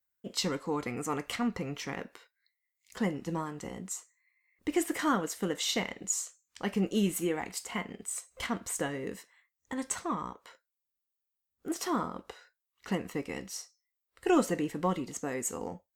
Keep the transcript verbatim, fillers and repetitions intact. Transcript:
nature recordings on a camping trip, Clint demanded. Because the car was full of shit, like an easy erect tent, camp stove, and a tarp. The tarp, Clint figured, could also be for body disposal,